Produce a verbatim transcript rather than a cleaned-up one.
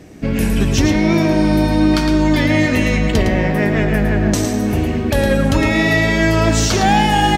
Did you really care? And we'll share.